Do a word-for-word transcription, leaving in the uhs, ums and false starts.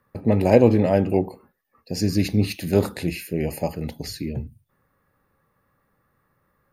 hat man leider den Eindruck, dass sie sich nicht wirklich für ihr Fach interessieren.